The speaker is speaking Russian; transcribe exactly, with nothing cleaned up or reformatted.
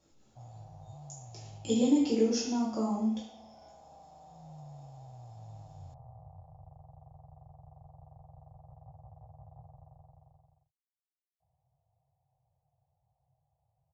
Ирина Кирюшина аккаунт.